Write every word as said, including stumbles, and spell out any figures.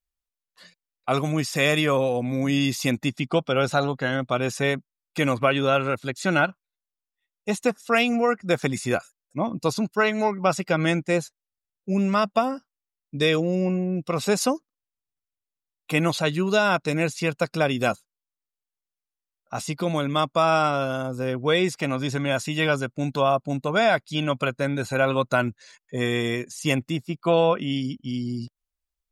algo muy serio o muy científico, pero es algo que a mí me parece que nos va a ayudar a reflexionar. Este framework de felicidad, ¿no? Entonces, un framework básicamente es un mapa de un proceso que nos ayuda a tener cierta claridad. Así como el mapa de Waze que nos dice, mira, así llegas de punto A a punto B, aquí no pretende ser algo tan eh, científico y, y,